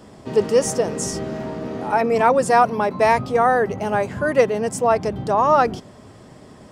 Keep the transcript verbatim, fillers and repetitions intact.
The distance. I mean, I was out in my backyard and I heard it, and it's like a dog.